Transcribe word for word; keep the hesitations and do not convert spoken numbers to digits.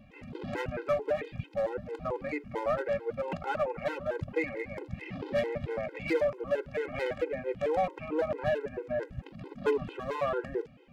And there's no basis for it, there's no need for it, and we don't, I don't have that feeling, and, and uh, he ought to let them have it, and if they want to let them have it in their little sorority,